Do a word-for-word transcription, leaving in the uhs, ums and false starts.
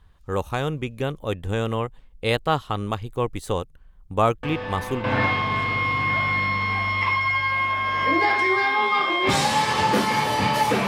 ৰসায়ন বিজ্ঞান অধ্যয়নৰ এটা ষান্মাসিকৰ পিছত বাৰ্কলিত মাচুল